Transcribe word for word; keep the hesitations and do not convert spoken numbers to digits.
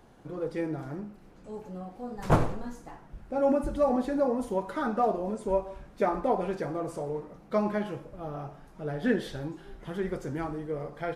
很多的艰难，多くの困難がありました。但是我们知道，我们现在我们所看到的，我们所讲到的是讲到了扫罗刚开始呃来认神，他是一个怎么样的一个开始。